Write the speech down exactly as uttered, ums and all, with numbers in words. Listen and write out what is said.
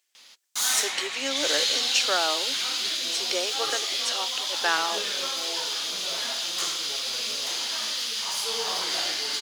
To give you a little intro, today we're going to be talking about